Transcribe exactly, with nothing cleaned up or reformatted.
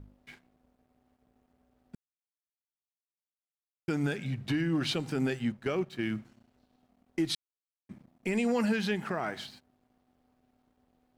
something that you do or something that you go to. It's anyone who's in Christ